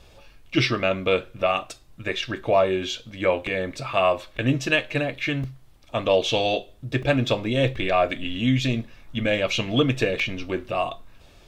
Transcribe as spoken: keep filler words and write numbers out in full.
Just remember that this requires your game to have an internet connection, and also, dependent on the A P I that you're using, you may have some limitations with that.